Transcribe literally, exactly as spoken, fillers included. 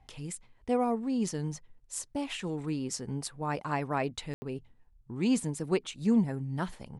case, there are reasons, special reasons, why I ride Towie, reasons of which you know nothing.